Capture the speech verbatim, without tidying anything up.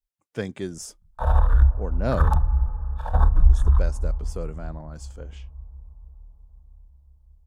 think is, or know, is the best episode of Analyze Fish.